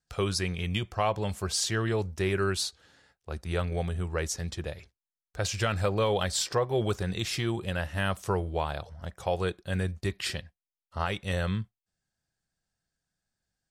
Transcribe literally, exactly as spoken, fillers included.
posing a new problem for serial daters like the young woman who writes in today. Pastor John, hello. I struggle with an issue and I have for a while. I call it an addiction. I am